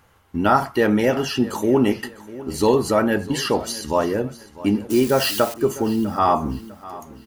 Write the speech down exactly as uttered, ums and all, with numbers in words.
Nach der Mährischen Chronik soll seine Bischofsweihe in Eger stattgefunden haben.